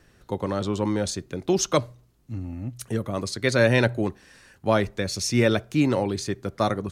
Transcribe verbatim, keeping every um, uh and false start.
kokonaisuus on myös sitten Tuska, mm-hmm. joka on tuossa kesä- ja heinäkuun vaihteessa. Sielläkin olisi sitten tarkoitus